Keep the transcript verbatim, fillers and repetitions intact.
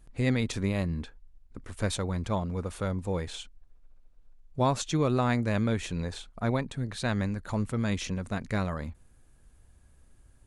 "Hear me to the end," the professor went on with a firm voice. "Whilst you were lying there motionless, I went to examine the conformation of that gallery.